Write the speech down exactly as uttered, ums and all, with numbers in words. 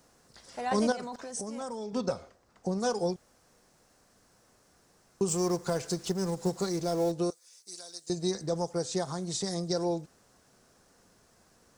Herhalde onlar, demokrasi... onlar oldu da onlar oldu. Huzuru kaçtı, kimin hukuku ihlal oldu, ihlal edildi, demokrasiye hangisi engel oldu?